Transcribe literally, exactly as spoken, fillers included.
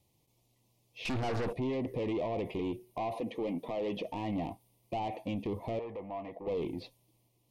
She has appeared periodically, often to encourage Anya back into her demonic ways.